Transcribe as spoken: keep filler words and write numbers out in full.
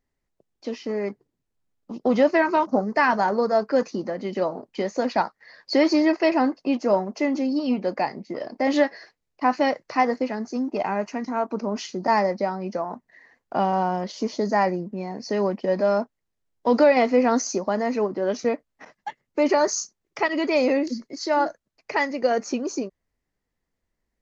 就是我觉得非常非常宏大吧，落到个体的这种角色上，所以其实非常一种政治抑郁的感觉，但是它非拍的非常经典，而穿插了不同时代的这样一种呃叙事在里面，所以我觉得我个人也非常喜欢，但是我觉得是非常看这个电影需要看这个情形。